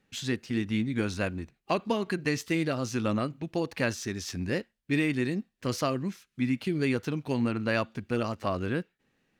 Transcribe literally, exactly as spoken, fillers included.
etkilediğini gözlemledim. Akbank'ın desteğiyle hazırlanan bu podcast serisinde bireylerin tasarruf, birikim ve yatırım konularında yaptıkları hataları